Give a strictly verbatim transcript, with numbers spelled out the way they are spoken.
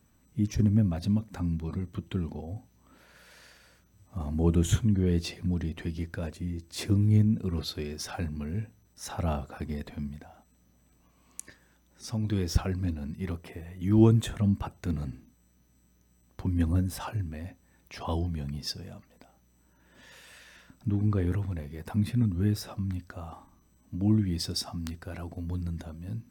이 주님의 마지막 당부를 붙들고 모두 순교의 제물이 되기까지 증인으로서의 삶을 살아가게 됩니다. 성도의 삶에는 이렇게 유언처럼 받드는 분명한 삶의 좌우명이 있어야 합니다. 누군가 여러분에게 당신은 왜 삽니까? 뭘 위해서 삽니까? 라고 묻는다면